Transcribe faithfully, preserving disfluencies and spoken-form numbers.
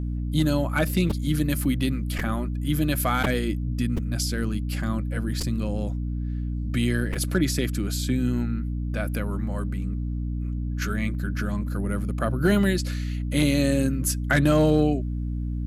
you know, I think even if we didn't count, even if I didn't necessarily count every single beer, it's pretty safe to assume that there were more being drank or drunk or whatever the proper grammar is. And I know